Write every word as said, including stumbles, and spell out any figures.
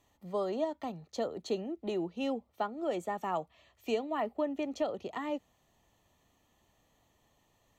Với cảnh chợ chính đìu hiu, vắng người ra vào, phía ngoài khuôn viên chợ thì ai